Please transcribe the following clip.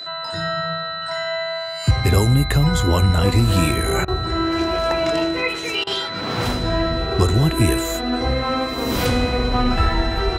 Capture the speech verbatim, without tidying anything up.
It only comes one night a year. But what if